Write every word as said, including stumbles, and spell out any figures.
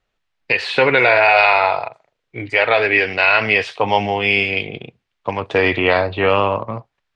Es sobre la guerra de Vietnam y es como muy, ¿cómo te diría yo?